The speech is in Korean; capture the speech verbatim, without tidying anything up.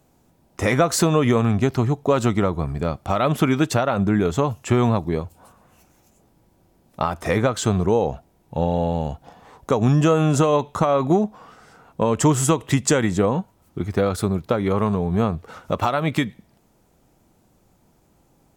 대각선으로 여는 게 더 효과적이라고 합니다. 바람 소리도 잘 안 들려서 조용하고요. 아, 대각선으로. 어, 그러니까 운전석하고 어, 조수석 뒷자리죠. 이렇게 대각선으로 딱 열어놓으면 바람이 이렇게